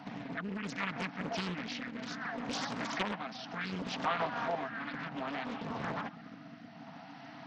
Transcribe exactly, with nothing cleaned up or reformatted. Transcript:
Everybody's got a different gene issues. This is a thing about strange spinal cord when a good one anyway.